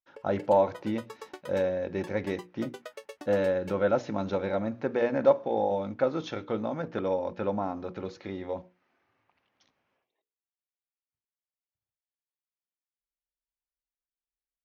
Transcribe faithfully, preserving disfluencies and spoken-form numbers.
ai porti eh, dei traghetti, eh, dove là si mangia veramente bene. Dopo, in caso cerco il nome e te lo, te lo mando, te lo scrivo.